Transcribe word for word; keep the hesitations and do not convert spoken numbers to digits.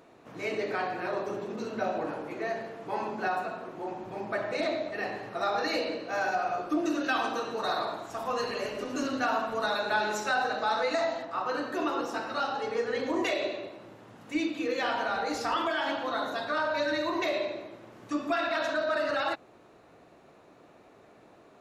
லேஞ்ச காட்டினா ஒருத்தர் துண்டு துண்டா போனா எங்க பம் பம் பட்டு என்ன அதாவது துண்டு துண்டா ஒருத்தர் போறாராம். சகோதரர்களே, துண்டு துண்டா போறார் என்றால் இஸ்லாத்தில பார்வையில அவருக்கும் அவர் சக்கராத் வேதனை உண்டு. தீக்கு இரையாகிறாரு, சாம்பலாகி போறார், சக்கராத் வேதனை உண்டு. துப்பாக்கியால் சுடப்படுகிறார்.